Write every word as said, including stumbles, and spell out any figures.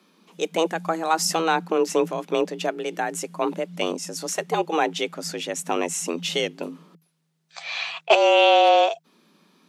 e tenta correlacionar com o desenvolvimento de habilidades e competências. Você tem alguma dica ou sugestão nesse sentido? É,